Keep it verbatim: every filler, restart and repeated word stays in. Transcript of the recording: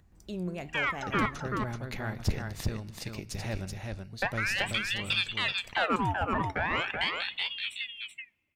อิงมึงอยากเจอแฟน The program or character in the film Ticket to Heaven was based on those words.